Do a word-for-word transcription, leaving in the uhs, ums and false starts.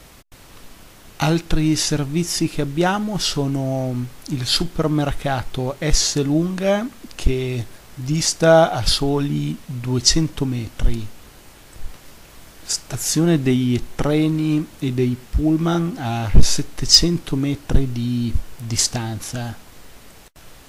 Altri servizi che abbiamo sono il supermercato Esselunga, che dista a soli duecento metri, stazione dei treni e dei pullman a settecento metri di distanza.